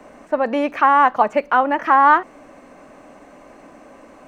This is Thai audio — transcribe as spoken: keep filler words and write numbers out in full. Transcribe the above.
สวัสดีค่ะขอเช็คเอาท์นะคะ